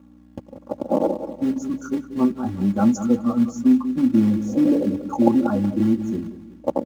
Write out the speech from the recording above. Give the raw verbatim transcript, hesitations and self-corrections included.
Hierzu trifft man einen Ganzkörperanzug, in den viele Elektroden eingelegt sind.